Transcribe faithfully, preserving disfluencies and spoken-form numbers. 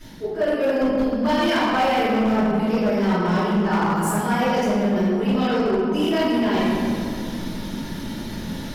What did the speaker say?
ಕುಕ್ಕರ್ಗಳು ತುಂಬಾನೇ ಅಪಾಯ ಇರುವಂತಹ ಗುಳಿಗೆಗಳನ್ನ ಮಾಡಿದ್ದ ಅಸಹಾಯಕ ಜನರನ್ನು ಗುರಿ ಮಾಡೋದು ತೀರಾ ಹೀನಾಯ.